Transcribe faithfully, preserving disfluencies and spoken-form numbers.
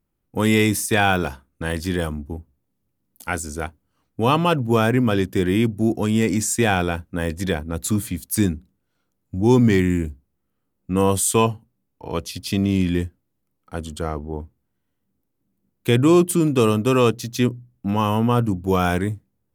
Onye isi ala Naịjirịa mbụ. Azịza: Muhammadu Buhari malitere ịbụ onye isi ala Naịjirịa na two thousand fifteen mgbe o meriri n'ọsọ ọchịchị niile. Ajụjụ abụọ. Kedu otu ndọrọndọrọ ọchịchị Muhammadu Buhari